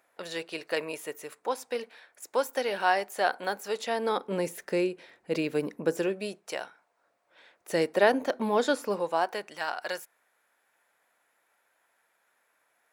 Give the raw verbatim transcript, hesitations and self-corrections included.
Вже кілька місяців поспіль спостерігається надзвичайно низький рівень безробіття. Цей тренд може слугувати для результатів.